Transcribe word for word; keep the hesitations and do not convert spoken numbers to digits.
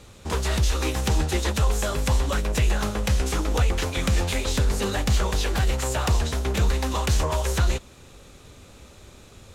Potentially full digital cell phone-like data, two-way communications, electromagnetic sound, building blocks for all cellular.